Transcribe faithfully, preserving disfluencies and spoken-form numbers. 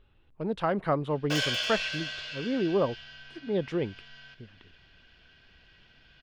When the time comes, I'll bring you some fresh meat. I really will. Give me a drink. Here, I do.